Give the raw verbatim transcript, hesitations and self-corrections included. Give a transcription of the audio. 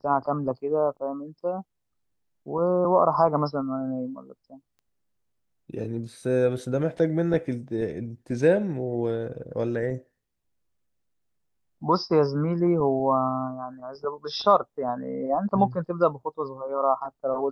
ساعة كاملة كده، فاهم انت، و- واقرا حاجة مثلا وانا نايم ولا بتاع. يعني بس بس ده محتاج منك الت- التزام و... ولا ايه؟ بص يا زميلي، هو يعني عايز أقول مش شرط يعني يعني انت مم. ممكن تبدأ بخطوة صغيرة، حتى لو